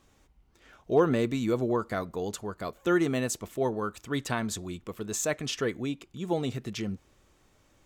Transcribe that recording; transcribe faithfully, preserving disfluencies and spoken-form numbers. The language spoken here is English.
Or maybe you have a workout goal to work out thirty minutes before work three times a week, but for the second straight week, you've only hit the gym